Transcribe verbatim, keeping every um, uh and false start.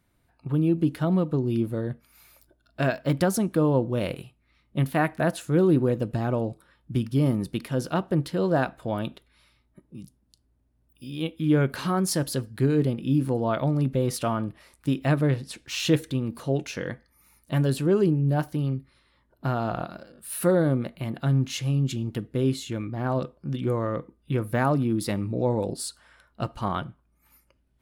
When you become a believer, uh, it doesn't go away. In fact, that's really where the battle begins, because up until that point, y- your concepts of good and evil are only based on the ever-shifting culture, and there's really nothing uh, firm and unchanging to base your mal- your your values and morals upon.